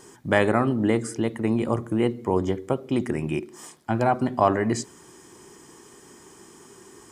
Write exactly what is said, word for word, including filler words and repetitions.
Background black select करेंगे और create project पर क्लिक करेंगे। अगर आपने ऑलरेडी